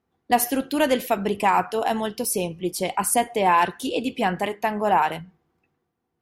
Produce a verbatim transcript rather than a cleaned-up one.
La struttura del fabbricato è molto semplice, a sette archi e di pianta rettangolare.